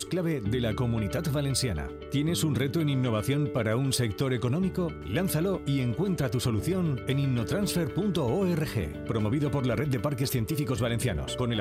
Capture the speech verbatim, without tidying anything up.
Clave de la Comunitat Valenciana. ¿Tienes un reto en innovación para un sector económico? Lánzalo y encuentra tu solución en innotransfer punto org, promovido por la Red de Parques Científicos Valencianos, con el